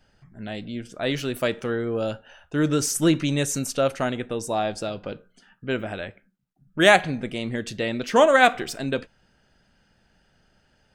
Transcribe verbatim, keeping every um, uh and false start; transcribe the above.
And I usually, I usually fight through uh, through the sleepiness and stuff, trying to get those lives out, but a bit of a headache. Reacting to the game here today, and the Toronto Raptors end up